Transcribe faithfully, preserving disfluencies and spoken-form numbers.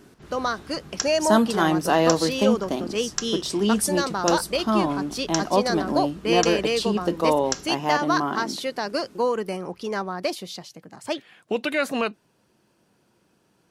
Sometimes I overthink things, which leads me to postpone and ultimately never achieve the goal I had in mind. ポッドキャストも